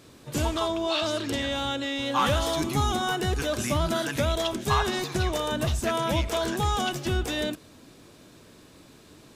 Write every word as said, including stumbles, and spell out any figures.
تنورني عليها يا مالك اغصان الكرم فيك والإحسان وطلال جبين